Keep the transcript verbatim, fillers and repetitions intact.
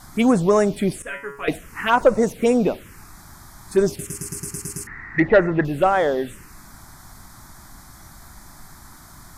He was willing to sacrifice half of his kingdom to this because of the desires